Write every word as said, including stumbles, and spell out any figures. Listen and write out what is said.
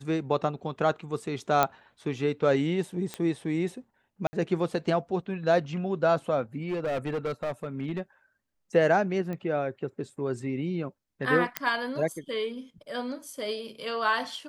botar no contrato que você está sujeito a isso, isso, isso, isso, mas aqui você tem a oportunidade de mudar a sua vida, a vida da sua família. Será mesmo que, a, que as pessoas iriam, entendeu? Ah, cara, não Será que... sei. Eu não sei. Eu acho